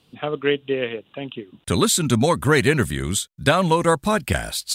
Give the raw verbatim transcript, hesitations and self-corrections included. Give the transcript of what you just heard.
Have a great day ahead. Thank you. To listen to more great interviews, download our podcasts